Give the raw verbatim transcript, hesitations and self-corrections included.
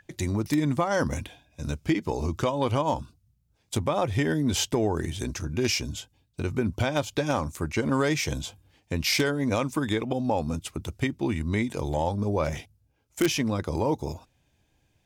connecting with the environment and the people who call it home. It's about hearing the stories and traditions that have been passed down for generations and sharing unforgettable moments with the people you meet along the way. Fishing like a local